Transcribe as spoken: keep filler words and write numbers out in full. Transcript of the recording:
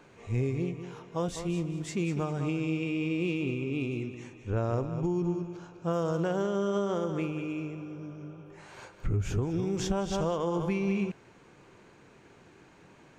হে অসীম সীমাহীন রাব্বুল আলামিন, প্রশংসা সবই